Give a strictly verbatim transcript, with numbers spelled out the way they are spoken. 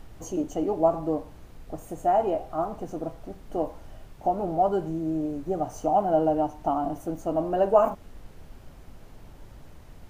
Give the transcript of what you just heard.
Sì, cioè io guardo queste serie anche e soprattutto come un modo di, di evasione dalla realtà, nel senso non me le guardo